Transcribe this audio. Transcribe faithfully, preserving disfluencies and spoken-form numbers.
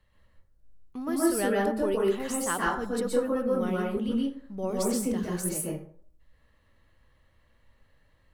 মই চূড়ান্ত পৰীক্ষাৰ চাপ সহ্য কৰিব নোৱাৰিম বুলি বৰ চিন্তা হৈছে।